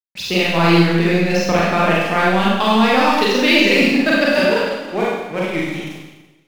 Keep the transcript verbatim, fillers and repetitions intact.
understand why you were doing this, but I thought I'd try one. Oh my gosh, it's amazing. what, what do you eat?